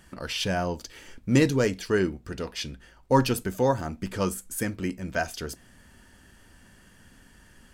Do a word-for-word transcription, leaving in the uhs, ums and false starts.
are shelved midway through production or just beforehand because simply investors